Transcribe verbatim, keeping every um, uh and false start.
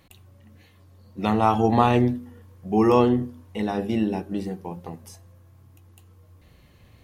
Dans la Romagne, Bologne est la ville la plus importante.